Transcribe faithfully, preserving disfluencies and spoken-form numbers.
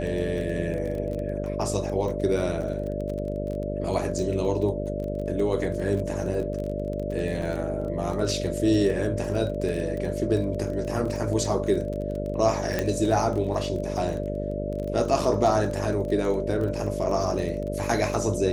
آه حصل حوار كده مع واحد زميلنا برضو، اللي هو كان في ايام امتحانات آه ما عملش، كان في ايام امتحانات آه كان في بين امتحان امتحان فسحه وكده، راح نزل يلعب وما راحش الامتحان، فاتاخر بقى على الامتحان وكده، وتقريبا الامتحان فرقع عليه، في حاجه حصل زي